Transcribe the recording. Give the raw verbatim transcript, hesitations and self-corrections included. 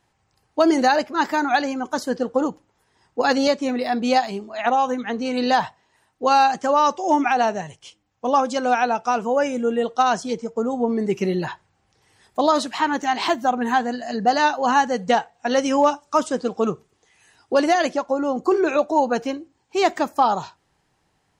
ومن ذلك ما كانوا عليه من قسوة القلوب وأذيتهم لأنبيائهم وإعراضهم عن دين الله وتواطؤهم على ذلك. والله جل وعلا قال: فويل للقاسية قلوبهم من ذكر الله. فالله سبحانه وتعالى حذر من هذا البلاء وهذا الداء الذي هو قسوة القلوب. ولذلك يقولون كل عقوبة هي كفارة،